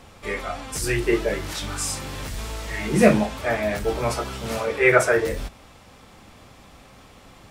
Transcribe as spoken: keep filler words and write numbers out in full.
映画続いていたりします。以前も、えー、僕の作品を映画祭で